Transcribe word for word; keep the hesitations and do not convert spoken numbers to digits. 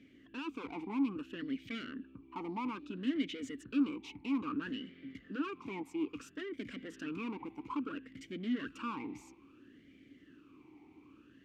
Author of Running the Family Farm, How the Monarchy Manages Its Image and Our Money, Laura Clancy explained the couple's dynamic with the public to the New York Times.